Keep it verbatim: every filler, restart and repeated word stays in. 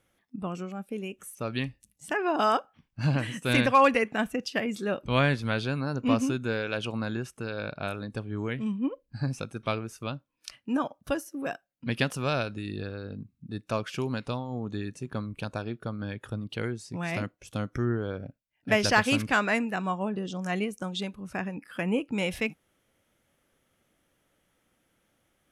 Bonjour Jean-Félix. Ça va bien? Ça va. C'est, un... C'est drôle d'être dans cette chaise-là. Ouais, j'imagine, hein, de passer mm-hmm. de la journaliste à l'interviewer. Mm-hmm. Ça t'est pas arrivé souvent? Non, pas souvent. Mais quand tu vas à des, euh, des talk shows, mettons, ou des, tu sais, comme quand t'arrives comme euh, chroniqueuse, c'est, ouais. c'est, un, c'est un peu... Euh, ben, j'arrive personne... quand même dans mon rôle de journaliste, donc je viens pour faire une chronique, mais effectivement,